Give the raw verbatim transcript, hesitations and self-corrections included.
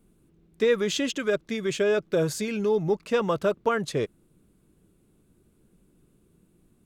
તે વિશિષ્ટ વ્યક્તિ વિષયક તહસીલનું મુખ્ય મથક પણ છે.